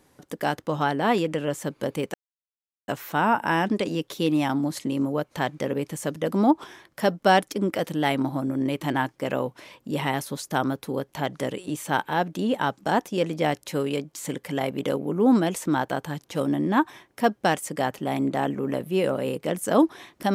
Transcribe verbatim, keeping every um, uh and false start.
ጥቃት በኋላ የደረሰበት የጠፋ አንድ የኬንያ ሙስሊም ወታደር ቤተሰብ ደግሞ ከባድ ጭንቀት ላይ መሆኑን የተናገረው የ23 ዓመቱ ወታደር ኢሳ አብዲ አባት የልጃቸው የእጅ ስልክ ላይ ቢደውሉ መልስ ማጣታቸውንና ከባድ ስጋት ላይ እንዳሉ ለቪኦኤ ገልጸው